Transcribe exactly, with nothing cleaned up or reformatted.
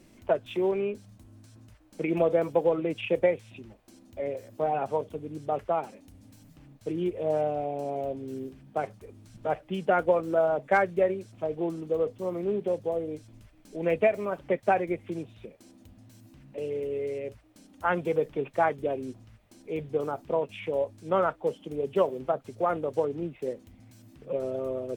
Stazioni, primo tempo con Lecce pessimo, e poi ha la forza di ribaltare. Pri, ehm, part, partita col Cagliari, fai gol dopo il primo minuto, poi un eterno aspettare che finisse, e anche perché il Cagliari ebbe un approccio non a costruire gioco. Infatti quando poi mise eh,